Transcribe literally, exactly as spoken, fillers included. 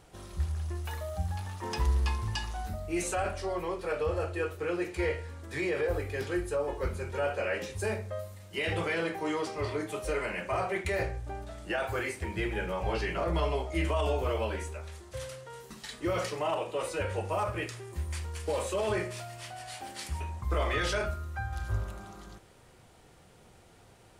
I sad ću unutra dodati otprilike dvije velike žlice ovog koncentrata rajčice, jednu veliku jušnu žlicu crvene paprike, ja koristim dimljenu, a može i normalnu, i dva lovorova lista. Još ću malo to sve popaprit, posolit, promiješat.